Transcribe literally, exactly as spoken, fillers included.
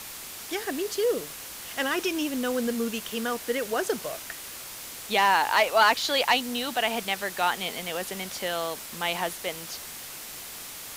Yeah, me too. And I didn't even know when the movie came out that it was a book. Yeah, I well actually I knew, but I had never gotten it, and it wasn't until my husband